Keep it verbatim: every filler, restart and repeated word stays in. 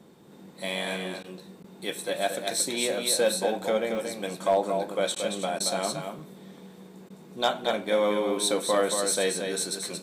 And if the efficacy of said bold coating has been called into question by some, not going to go so far as to say that this is